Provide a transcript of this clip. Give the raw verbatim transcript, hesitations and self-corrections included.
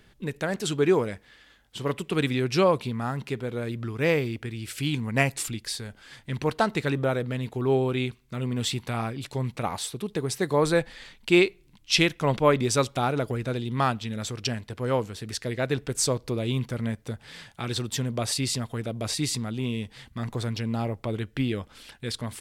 nettamente superiore, soprattutto per i videogiochi, ma anche per i Blu-ray, per i film, Netflix. È importante calibrare bene i colori, la luminosità, il contrasto, tutte queste cose che cercano poi di esaltare la qualità dell'immagine, la sorgente. Poi ovvio, se vi scaricate il pezzotto da internet a risoluzione bassissima, a qualità bassissima, lì manco San Gennaro o Padre Pio riescono